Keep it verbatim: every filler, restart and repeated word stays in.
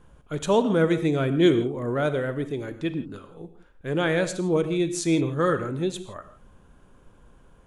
I told him everything I knew, or rather everything I didn't know, and I asked him what he had seen or heard on his part.